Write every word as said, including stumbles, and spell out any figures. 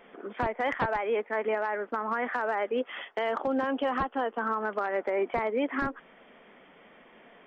سایت‌های خبری ایتالیا و روزنامه‌های خبری خوندم که حتی اتهام واردای جدید هم